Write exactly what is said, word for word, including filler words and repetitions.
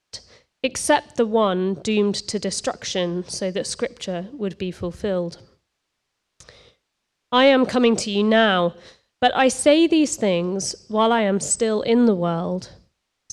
except the one doomed to destruction, so that Scripture would be fulfilled. I am coming to you now, but I say these things while I am still in the world,